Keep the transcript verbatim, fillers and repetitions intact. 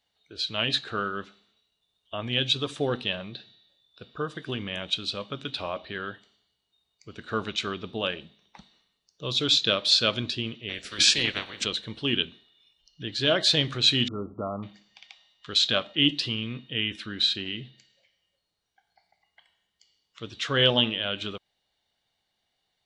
this nice curve on the edge of the fork end that perfectly matches up at the top here with the curvature of the blade. Those are steps seventeen A through C that we just completed. The exact same procedure is done for step eighteen A through C for the trailing edge of the